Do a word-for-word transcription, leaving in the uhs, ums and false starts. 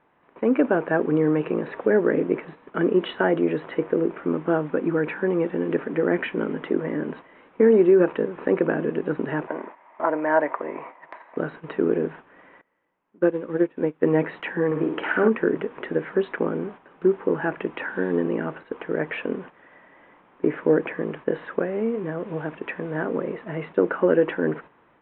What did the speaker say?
Think about that when you're making a square braid, because on each side you just take the loop from above, but you are turning it in a different direction on the two hands. Here you do have to think about it. It doesn't happen automatically. It's less intuitive. But in order to make the next turn be countered to the first one, the loop will have to turn in the opposite direction. Before it turned this way, now it will have to turn that way. I still call it a turn